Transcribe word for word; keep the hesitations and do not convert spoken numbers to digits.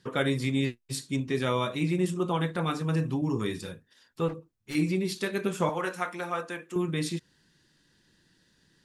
দরকারি জিনিস কিনতে যাওয়া, এই জিনিসগুলো তো অনেকটা মাঝে মাঝে দূর হয়ে যায়। তো এই জিনিসটাকে তো শহরে থাকলে হয়তো একটু বেশি